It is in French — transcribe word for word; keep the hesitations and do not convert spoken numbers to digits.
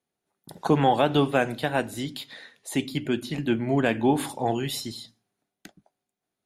Comment Radovan Karadžić s'équipe-t-il de moules à gaufres en Russie?